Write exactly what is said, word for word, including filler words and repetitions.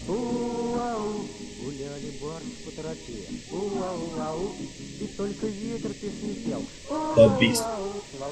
У-ау, гуляли барс по тропе. У-ау-ау, и только ветер песню пел. У-ау.